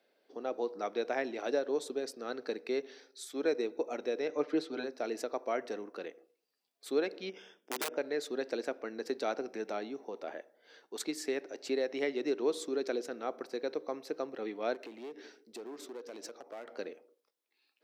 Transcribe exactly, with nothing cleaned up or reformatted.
होना बहुत लाभ देता है। लिहाजा रोज़ सुबह स्नान करके सूर्य देव को अर्घ्य दें और फिर सूर्य चालीसा का पाठ जरूर करें। सूर्य की पूजा करने सूर्य चालीसा पढ़ने से जातक दीर्घायु होता है, उसकी सेहत अच्छी रहती है। यदि रोज़ सूर्य चालीसा ना पढ़ सके तो कम से कम रविवार के लिए जरूर सूर्य चालीसा का पाठ करें।